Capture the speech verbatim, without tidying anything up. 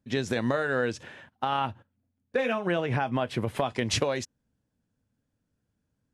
is they're murderers, uh, they don't really have much of a fucking choice.